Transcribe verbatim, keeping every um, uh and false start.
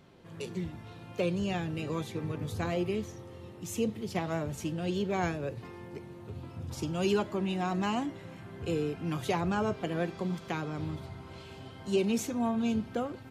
Él tenía negocio en Buenos Aires y siempre llamaba. Si no iba, si no iba con mi mamá, eh, nos llamaba para ver cómo estábamos. Y en ese momento